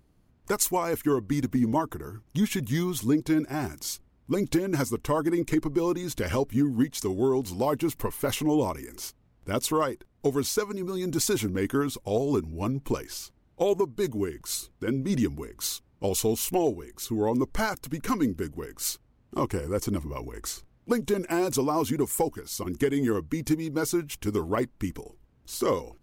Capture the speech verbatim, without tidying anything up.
That's why if you're a B two B marketer, you should use LinkedIn Ads. LinkedIn has the targeting capabilities to help you reach the world's largest professional audience. That's right, over seventy million decision makers all in one place. All the big wigs, then medium wigs, also small wigs who are on the path to becoming big wigs. Okay, that's enough about wigs. LinkedIn Ads allows you to focus on getting your B two B message to the right people. So,